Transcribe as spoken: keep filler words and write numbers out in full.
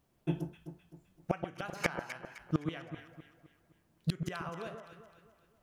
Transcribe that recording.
วันหยุดราชการนะรู้ยังหยุดยาวด้วย